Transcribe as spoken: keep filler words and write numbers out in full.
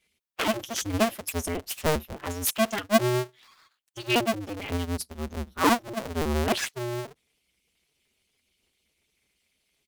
eigentlich ein Hilfe zur Selbsthilfe. Also es geht darum, diejenigen, die eine Ernährungsberatung brauchen oder möchten,